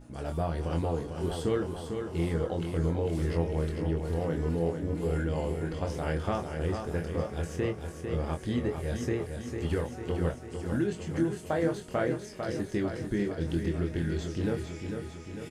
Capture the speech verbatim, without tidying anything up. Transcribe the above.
Bah, la barre est vraiment au sol, et euh, entre le moment où les gens vont être mis au courant et le moment où euh, leur contrat s'arrêtera, ça risque d'être assez euh, rapide et assez violent. Donc voilà, le studio Firesprite qui s'était occupé de développer le spin-off